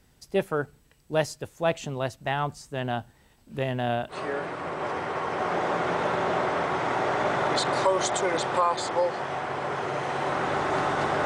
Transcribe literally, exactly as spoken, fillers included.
stiffer, less deflection, less bounce than a than a. Here, as close to it as possible.